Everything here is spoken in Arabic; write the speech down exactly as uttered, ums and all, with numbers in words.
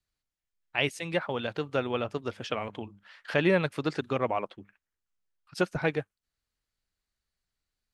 عايز تنجح ولا هتفضل ولا هتفضل فاشل على طول؟ خلينا انك فضلت تجرب على طول. خسرت حاجه؟